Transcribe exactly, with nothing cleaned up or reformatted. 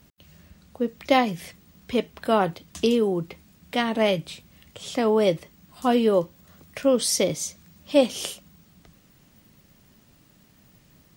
Gwibdaith, pibgod, uwd, garej, llywydd, hoyw, trowsus, hyll.